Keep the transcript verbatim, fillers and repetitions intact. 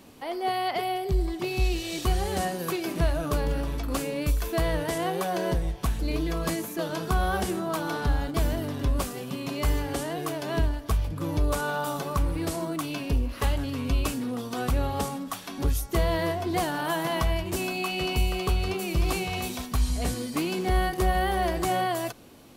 على قلبي دام في هواك وكفاية ليل وسهر وعناد وهياك جوا عيوني حنين وغرام مشتاق لعينيك قلبي نادالك